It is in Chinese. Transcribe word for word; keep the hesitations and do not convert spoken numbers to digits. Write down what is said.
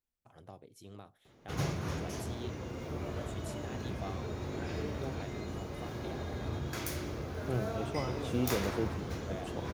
早上到北京嘛，然后转机或者去其他地方都还是很方便。嗯，没错啊，七一点的飞机不错。